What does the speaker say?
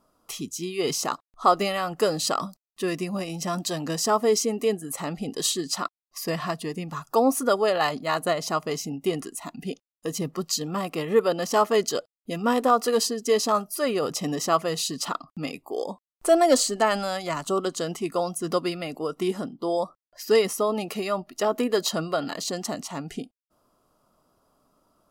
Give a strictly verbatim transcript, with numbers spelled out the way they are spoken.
体积越小，耗电量更少，就一定会影响整个消费性电子产品的市场，所以他决定把公司的未来压在消费性电子产品，而且不只卖给日本的消费者，也卖到这个世界上最有钱的消费市场美国。在那个时代呢，亚洲的整体工资都比美国低很多，所以 Sony 可以用比较低的成本来生产产品。